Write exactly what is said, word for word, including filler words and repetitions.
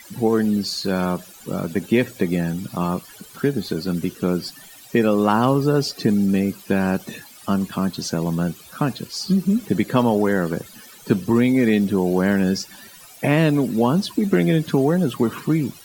Horton's uh, uh, the gift again of criticism, because it allows us to make that unconscious element conscious, mm-hmm. to become aware of it, to bring it into awareness. And once we bring it into awareness, we're free.